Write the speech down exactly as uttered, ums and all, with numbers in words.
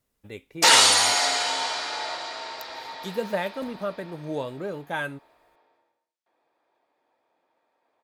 เด็กที่อีกกระแสก็มีความเป็นห่วงเรื่องของการ